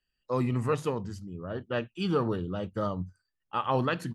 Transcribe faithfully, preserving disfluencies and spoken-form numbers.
or Universal or Disney, right? Like either way, like um, I, I would like to